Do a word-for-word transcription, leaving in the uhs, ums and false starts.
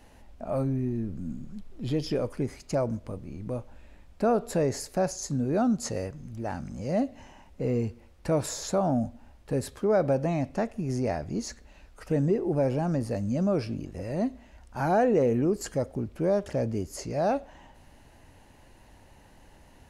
rzeczy, o których chciałbym powiedzieć, bo to, co jest fascynujące dla mnie, to są, to jest próba badania takich zjawisk, które my uważamy za niemożliwe, ale ludzka kultura, tradycja